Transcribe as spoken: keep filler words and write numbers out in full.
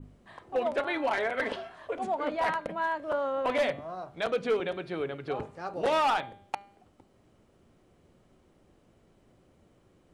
ผมจะไม่ไหวแล้วนะก็บอกว่ายากมากเลยโอเค number two number two number two one